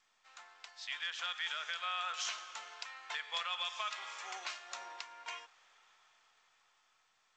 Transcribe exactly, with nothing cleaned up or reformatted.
Se deixa virar relaxo, temporal apaga o fogo.